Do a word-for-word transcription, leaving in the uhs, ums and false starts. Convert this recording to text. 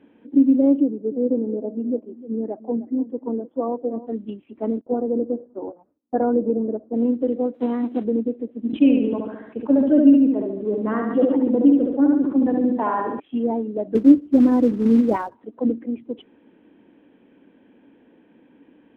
Privilegio di vedere le meraviglie che il Signore ha compiuto con la sua opera salvifica nel cuore delle persone. Parole di ringraziamento rivolte anche a Benedetto sedicesimo, che con la sua visita del due maggio ha ribadito quanto fondamentale sia il doversi amare gli uni gli altri come Cristo ci